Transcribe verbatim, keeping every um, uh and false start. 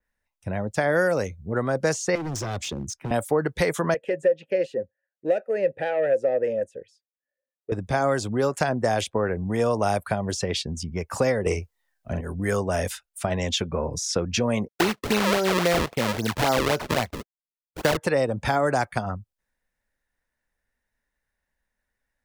Can I retire early? What are my best savings options? Can I afford to pay for my kids' education? Luckily, Empower has all the answers. With Empower's real-time dashboard and real live conversations, you get clarity on your real-life financial goals. So join eighteen million Americans with Empower What's Next. Start today at empower dot com.